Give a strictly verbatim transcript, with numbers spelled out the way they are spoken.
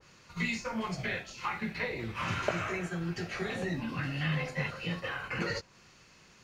Be someone's bitch. I could pay you. He thinks I went to prison. We're not exactly a doctor.